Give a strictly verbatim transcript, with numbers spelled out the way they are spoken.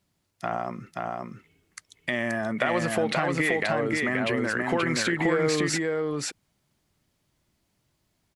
Um, um, and that and was a full-time was a full-time gig. I was managing their recording studios. studios.